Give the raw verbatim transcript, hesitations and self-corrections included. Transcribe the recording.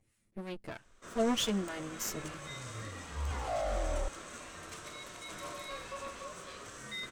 Eureka, flourishing mining city.